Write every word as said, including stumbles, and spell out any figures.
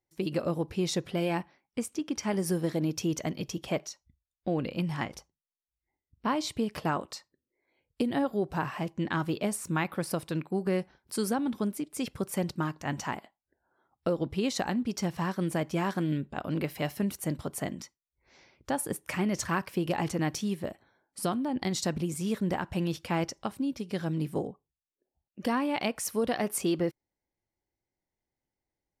fähige europäische Player ist digitale Souveränität ein Etikett, ohne Inhalt. Beispiel Cloud. In Europa halten A W S, Microsoft und Google zusammen rund siebzig Prozent Marktanteil. Europäische Anbieter fahren seit Jahren bei ungefähr fünfzehn Prozent. Das ist keine tragfähige Alternative, sondern eine stabilisierende Abhängigkeit auf niedrigerem Niveau. Gaia X wurde als Hebel